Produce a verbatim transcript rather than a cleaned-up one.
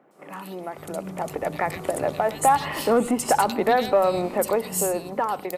გამიმართლა დაპირებ გაგრძელებას და როდის დააპირებ თქოს დააპირებ